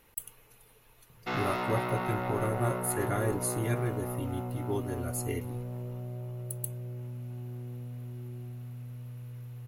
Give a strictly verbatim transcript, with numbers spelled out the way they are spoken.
La cuarta temporada será el cierre definitivo de la serie.